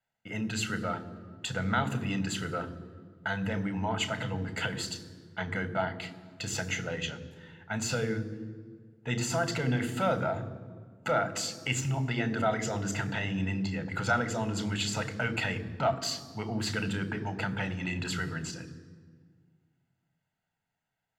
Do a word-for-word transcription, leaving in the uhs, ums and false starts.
the Indus River to the mouth of the Indus River, and then we march back along the coast and go back to Central Asia. And so they decide to go no further, but it's not the end of Alexander's campaigning in India, because Alexander's almost just like, okay, but we're also going to do a bit more campaigning in the Indus River instead.